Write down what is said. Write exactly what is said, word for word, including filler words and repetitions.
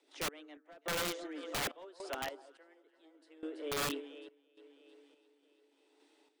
During in preparation on both sides turned into a